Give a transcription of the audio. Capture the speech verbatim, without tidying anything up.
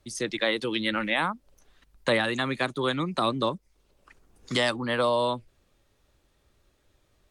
izetik aietu ginen honea, eta ja dinamik hartu genuen, eta ondo. Ja egunero